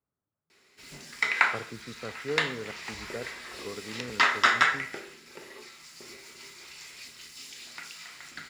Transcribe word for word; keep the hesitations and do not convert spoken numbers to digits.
Participació en les activitats que coordinen els servicis.